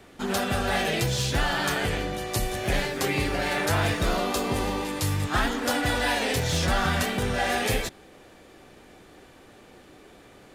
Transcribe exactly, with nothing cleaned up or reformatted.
I'm gonna let it shine everywhere I go. I'm gonna let it shine, let it